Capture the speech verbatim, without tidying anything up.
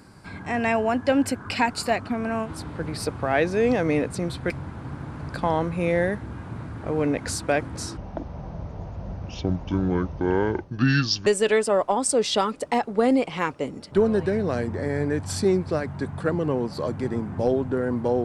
And I want them to catch that criminal. It's pretty surprising. I mean, it seems pretty calm here. I wouldn't expect something like that. These visitors are also shocked at when it happened. During the daylight, and it seems like the criminals are getting bolder and bolder.